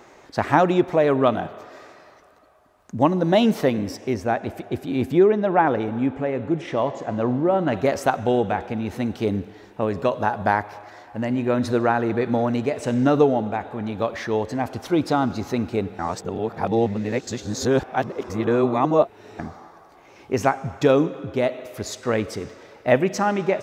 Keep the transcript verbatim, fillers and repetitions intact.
So how do you play a runner? One of the main things is that if, if, if you're in the rally and you play a good shot and the runner gets that ball back and you're thinking, oh, he's got that back, and then you go into the rally a bit more and he gets another one back when you got short, and after three times you're thinking, I still have all the next position, sir, you know, one more. Is that don't get frustrated. Every time he gets